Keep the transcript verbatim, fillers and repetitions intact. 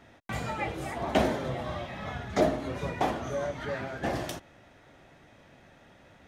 Jab, jab.